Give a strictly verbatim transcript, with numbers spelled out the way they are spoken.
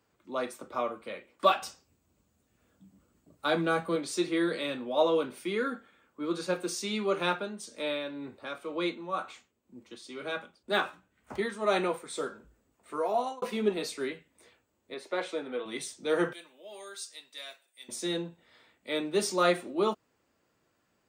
lights the powder keg. But I'm not going to sit here and wallow in fear. We will just have to see what happens and have to wait and watch. And just see what happens. Now, here's what I know for certain. For all of human history, especially in the Middle East, there have been wars and death and sin, and this life will